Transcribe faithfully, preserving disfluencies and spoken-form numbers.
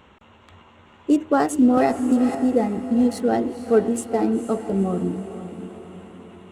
It was more activity than usual for this time of the morning.